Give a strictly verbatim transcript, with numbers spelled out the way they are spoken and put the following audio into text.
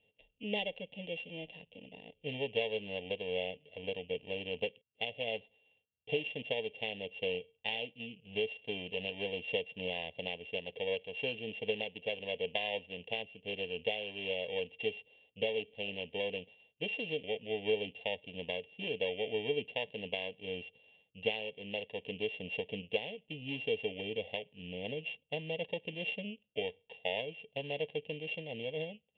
medical condition you're talking about. And we'll delve into a little that a little bit later, but I have patients all the time that say, I eat this food and it really sets me off. And obviously I'm a colorectal surgeon, so they might be talking about their bowels being constipated or diarrhea or it's just belly pain or bloating. This isn't what we're really talking about here, though. What we're really talking about is diet and medical conditions. So can diet be used as a way to help manage a medical condition or cause a medical condition on the other hand?